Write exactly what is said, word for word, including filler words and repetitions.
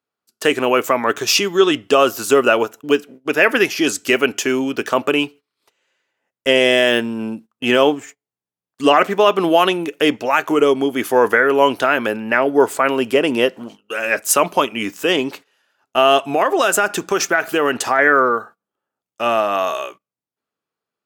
taken away from her, because she really does deserve that with, with, with everything she has given to the company. And, you know, a lot of people have been wanting a Black Widow movie for a very long time, and now we're finally getting it at some point, you think. Uh, Marvel has had to push back their entire uh,